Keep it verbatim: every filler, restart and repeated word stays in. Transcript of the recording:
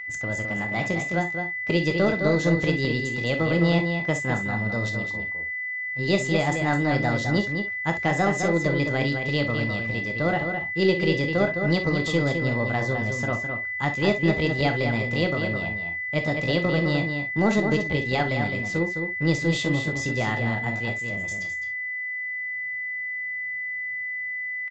законодательства, кредитор должен предъявить требования к основному должнику. Если основной должник отказался удовлетворить требования кредитора или кредитор не получил от него в разумный срок ответ на предъявленное требование, это требование может быть предъявлено лицу, несущему субсидиарную ответственность.